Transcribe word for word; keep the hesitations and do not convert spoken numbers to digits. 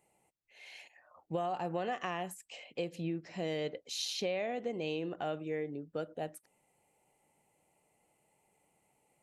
Well, I want to ask if you could share the name of your new book that's